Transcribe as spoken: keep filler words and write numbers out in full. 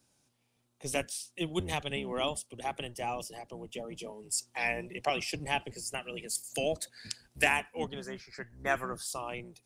because that's it wouldn't happen anywhere else, but it happened in Dallas. It happened with Jerry Jones, and it probably shouldn't happen because it's not really his fault. That organization should never have signed